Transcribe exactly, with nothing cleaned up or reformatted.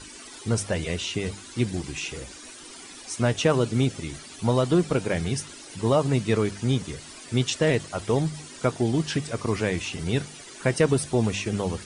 Настоящее и будущее. Сначала Дмитрий, молодой программист, главный герой книги, мечтает о том, как улучшить окружающий мир хотя бы с помощью новых